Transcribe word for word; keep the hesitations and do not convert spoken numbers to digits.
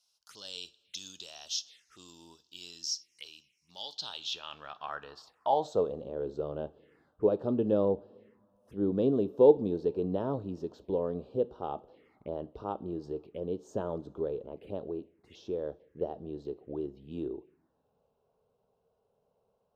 Clay Dudash, who is a multi-genre artist, also in Arizona, who I come to know through mainly folk music, and now he's exploring hip-hop and pop music, and it sounds great, and I can't wait to share that music with you.